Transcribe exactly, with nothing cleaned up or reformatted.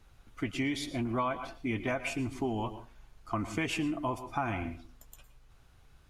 produce and write the adaptation for Confession of Pain.